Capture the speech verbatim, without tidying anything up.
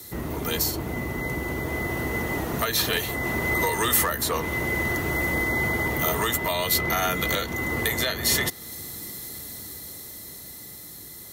this. Basically, I've got roof racks on, uh, roof bars, and uh, exactly six